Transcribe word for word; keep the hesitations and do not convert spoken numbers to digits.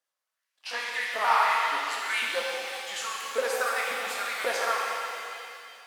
C'è il traino, sgridati, ci sono tutte le strade che non si arriva.